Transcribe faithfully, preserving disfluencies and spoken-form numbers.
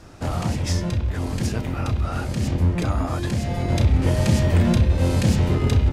Nice. Quarter papa. God.